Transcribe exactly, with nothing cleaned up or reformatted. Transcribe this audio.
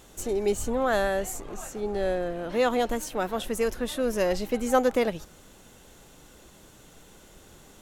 Si, mais sinon, euh, c'est une réorientation. Avant, je faisais autre chose. J'ai fait dix ans d'hôtellerie.